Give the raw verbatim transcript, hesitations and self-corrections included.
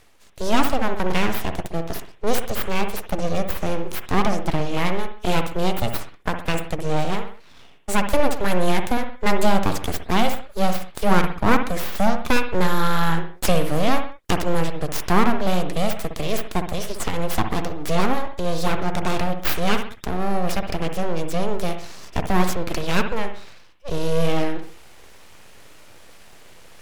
Если вам понравился этот выпуск, не стесняйтесь поделиться им в сторис с друзьями и отметить подкаст «Подвея», закинуть монеты. На Где.Space есть ку ар-код и ссылка на чаевые. Это может быть сто рублей, двести, триста, тысяча, они все пойдут в дело. И я благодарю тех, кто уже приводил мне деньги. Это очень приятно. И